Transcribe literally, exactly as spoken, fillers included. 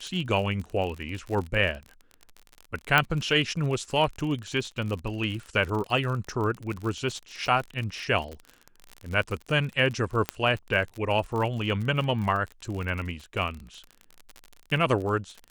seagoing qualities were bad, but compensation was thought to exist in the belief that her iron turret would resist shot and shell, and that the thin edge of her flat deck would offer only a minimum mark to an enemy's guns. In other words,